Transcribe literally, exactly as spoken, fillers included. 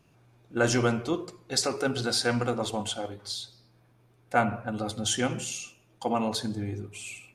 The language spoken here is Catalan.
La joventut és el temps de sembra dels bons hàbits, tant en les nacions com en els individus.